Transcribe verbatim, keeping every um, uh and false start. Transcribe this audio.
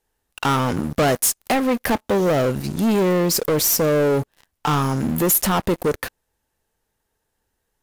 Um, but every couple of years or so, um, this topic would